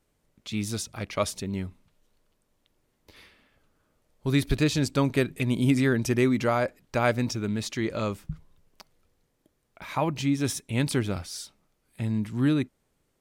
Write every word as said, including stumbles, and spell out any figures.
Jesus, I trust in you. Well, these petitions don't get any easier, and today we dry, dive into the mystery of how Jesus answers us and really